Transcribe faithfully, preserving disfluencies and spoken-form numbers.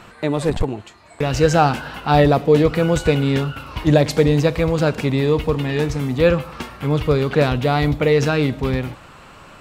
hemos hecho mucho. Gracias a, a el apoyo que hemos tenido y la experiencia que hemos adquirido por medio del semillero, hemos podido crear ya empresa y poder